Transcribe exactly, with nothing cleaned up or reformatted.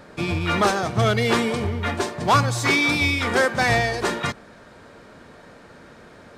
My honey, wanna see her bad.